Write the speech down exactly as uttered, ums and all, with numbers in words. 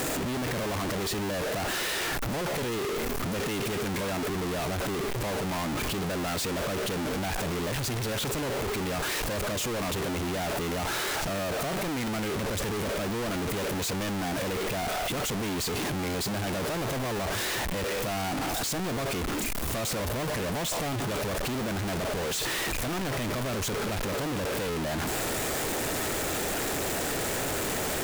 viime kerrallahan kävi silleen, että Valtteri veti tietyn rajan yli ja lähti paukumaan kilvellään siellä kaikkien nähtävillä. Ja siihen se jakso loppukin ja jatkaa suoraan siitä, mihin jäätiin. Ja ää, tarkemmin mä nyt nopeasti riikattaa juonen, niin tiedätte, missä mennään. Eli jakso viisi, niin sinnehän käy tällä tavalla, että Sam ja Bucky taistelevat Valtteria vastaan ja tuovat kilven häneltä pois. Tämän jälkeen kaverukset lähtevät omille teilleen.